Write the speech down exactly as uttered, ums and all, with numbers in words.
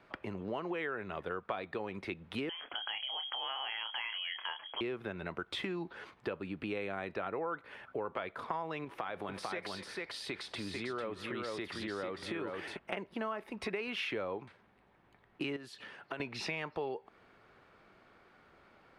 in one way or another by going to give. Give, then the number two, W B A I dot org, or by calling five one six, six two zero, three six zero two. And, you know, I think today's show is an example